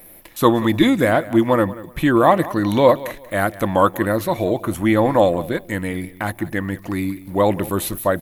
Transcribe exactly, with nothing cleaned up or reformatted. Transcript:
So when we do that, we want to periodically look at the market as a whole, because we own all of it in a academically well-diversified